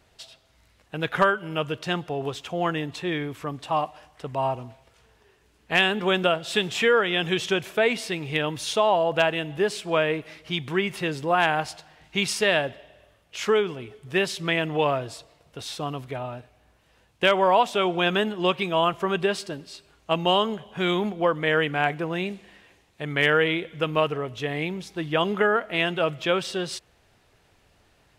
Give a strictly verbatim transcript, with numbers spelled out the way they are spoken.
And the curtain of the temple was torn in two from top to bottom. And when the centurion who stood facing him saw that in this way he breathed his last, he said, "Truly, this man was the Son of God." There were also women looking on from a distance, among whom were Mary Magdalene and Mary, the mother of James, the younger, and of Joseph,